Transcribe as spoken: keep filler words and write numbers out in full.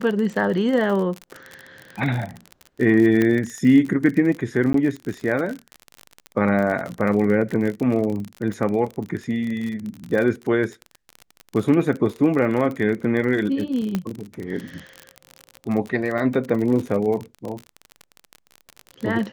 súper desabrida o... Eh, sí, creo que tiene que ser muy especiada para, para volver a tener como el sabor, porque sí, ya después, pues uno se acostumbra, ¿no? A querer tener el, el Sí, sabor, porque como que levanta también el sabor, ¿no? Entonces, claro.